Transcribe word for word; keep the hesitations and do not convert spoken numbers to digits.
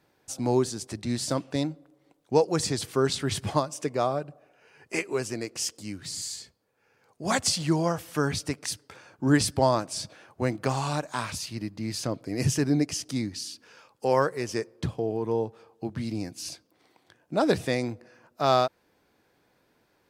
Moses to do something, what was his first response to God? It was an excuse. What's your first ex- response when God asks you to do something? Is it an excuse or is it total obedience? Another thing, uh,